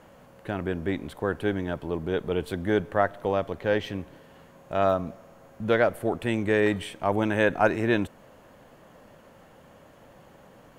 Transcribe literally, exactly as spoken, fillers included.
kind of been beating square tubing up a little bit, but it's a good practical application. Um, I got fourteen gauge. I went ahead, I, he didn't